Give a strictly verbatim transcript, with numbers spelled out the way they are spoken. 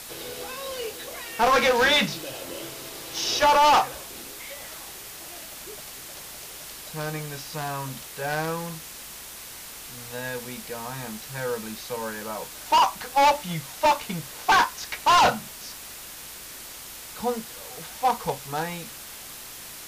How do I get rid? Shut up! Turning the sound down. There we go. I am terribly sorry about... Fuck off, you fucking fat cunt! Con... Oh, fuck off, mate.